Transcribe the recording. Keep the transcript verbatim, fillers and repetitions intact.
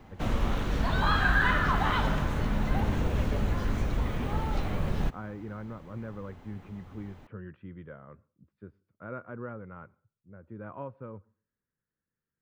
I, you know, I'm not, I'm never like, dude, can you please turn your T V down? It's just, I'd, I'd rather not, not do that. Also,